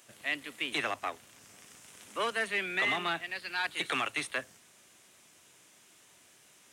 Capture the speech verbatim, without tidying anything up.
i de la pau. Com a home i com a artista,